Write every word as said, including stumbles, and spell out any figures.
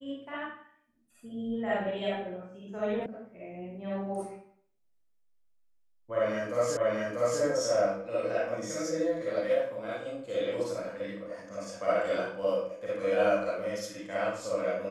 sí la vería, pero sí soy yo creo que me aburre. Bueno, entonces, bueno, entonces, o sea, lo- la condición sería que la vieras con alguien que le gustan las películas, entonces, para que las po- te pudiera tal vez explicar sobre algunos